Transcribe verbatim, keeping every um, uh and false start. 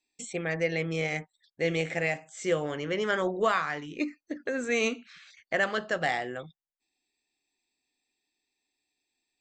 delle mie, delle mie creazioni, venivano uguali, sì, era molto bello.